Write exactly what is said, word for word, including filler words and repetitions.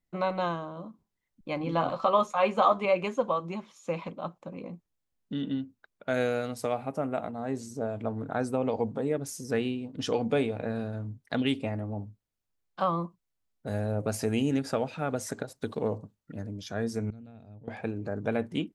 إن أنا يعني إمم، إمم. لأ خلاص عايزة أقضّي أجازة باقضّيها في الساحل أكتر يعني. إمم، إمم. آآ أنا صراحةً لأ، أنا عايز لو عايز دولة أوروبية بس زي مش أوروبية آآ أمريكا يعني عمومًا. آه. آآ بس دي نِفْسي أروحها بس كاستقرار، يعني مش عايز إن أنا أروح ال البلد دي